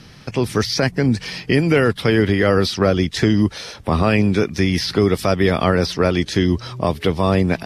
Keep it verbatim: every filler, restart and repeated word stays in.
For second in their Toyota Yaris Rally two behind the Skoda Fabia R S Rally two of Divine